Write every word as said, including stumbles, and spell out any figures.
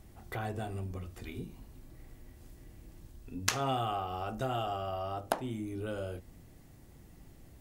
कायदा number three, धा धा तीर